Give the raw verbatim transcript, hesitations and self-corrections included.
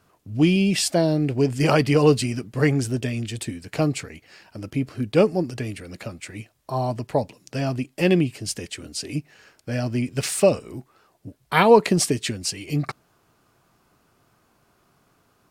We stand with the ideology that brings the danger to the country, and the people who don't want the danger in the country are the problem. They are the enemy constituency. They are the, the foe. Our constituency, including